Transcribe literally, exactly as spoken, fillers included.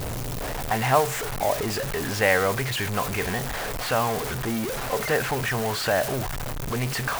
and health is zero because we've not given it. So the update function will say, oh, we need to